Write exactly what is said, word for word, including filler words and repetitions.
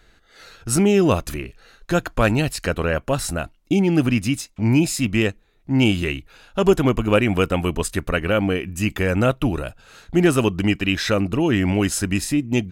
Змеи Латвии. Как понять, которая опасна, и не навредить ни себе, ни ей. Об этом мы поговорим в этом выпуске программы «Дикая натура». Меня зовут Дмитрий Шандро, и мой собеседник